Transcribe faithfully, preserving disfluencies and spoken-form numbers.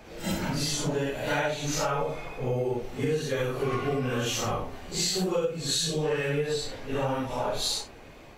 This is for the Hayashi trout, or years ago for the Bullnose trout. This is for working in small areas in iron pipes.